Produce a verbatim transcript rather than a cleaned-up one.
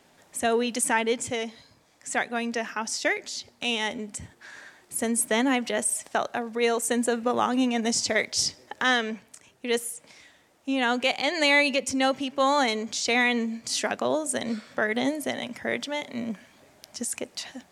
So we decided to start going to house church, and since then I've just felt a real sense of belonging in this church. Um, you just, you know, get in there, you get to know people and sharing struggles and burdens and encouragement, and just get to